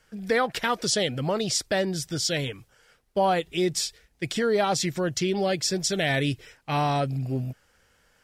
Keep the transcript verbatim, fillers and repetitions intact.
they all count the same. The money spends the same. But it's the curiosity for a team like Cincinnati. Um,